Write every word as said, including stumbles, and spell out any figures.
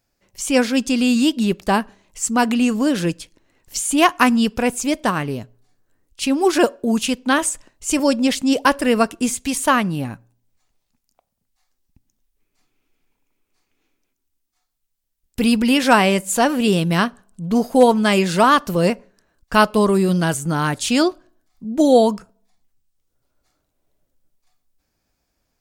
Все жители Египта смогли выжить, все они процветали. Чему же учит нас сегодняшний отрывок из Писания? Приближается время духовной жатвы, которую назначил Бог.